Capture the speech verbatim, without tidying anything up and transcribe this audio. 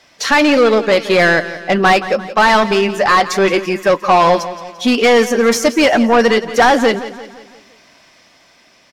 tiny little bit here, and Mike, by all means, add to it if you feel called. He is the recipient of more than a dozen